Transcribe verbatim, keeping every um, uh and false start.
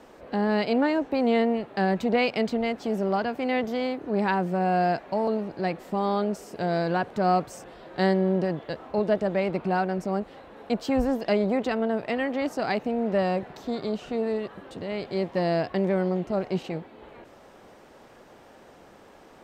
Uh, in my opinion, uh, today internet uses a lot of energy. We have uh, all like phones, uh, laptops, and uh, all database, the cloud, and so on. It uses a huge amount of energy, so I think the key issue today is the environmental issue.